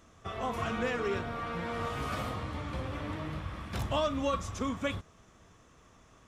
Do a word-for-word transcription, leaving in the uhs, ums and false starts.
Of Anarion. Onwards to victory.